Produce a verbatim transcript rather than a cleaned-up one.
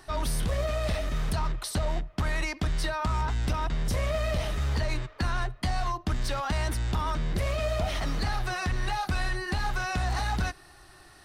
So sweet, talk so pretty, put your heart on tea. Late night devil, put your hands on me. And never, never, never ever